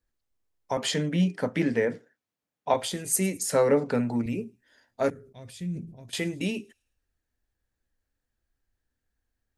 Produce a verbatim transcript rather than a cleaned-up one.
option B Kapil Dev, option C Saurav Ganguly और option option D